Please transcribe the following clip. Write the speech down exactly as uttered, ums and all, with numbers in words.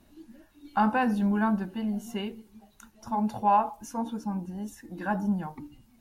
Impasse du Moulin de Pellissey, trente-trois, cent soixante-dix Gradignan